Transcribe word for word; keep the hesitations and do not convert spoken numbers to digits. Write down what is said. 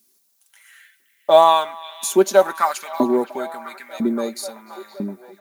Um, switch it over to college football real quick, and we can maybe make some. Um,